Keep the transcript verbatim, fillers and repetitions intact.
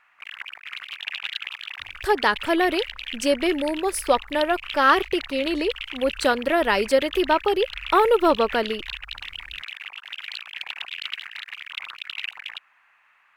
ଗତ ଦାଖଲରେ ଯେବେ ମୁଁ ମୋ ସ୍ୱପ୍ନର କାର୍‌ଟି କିଣିଲି, ମୁଁ ଚନ୍ଦ୍ର ରାଇଜରେ ଥିବା ପରି ଅନୁଭବ କଲି।